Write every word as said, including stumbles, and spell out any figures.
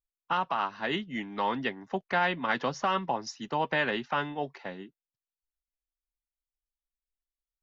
阿爸喺元朗盈福街買左三磅士多啤梨返屋企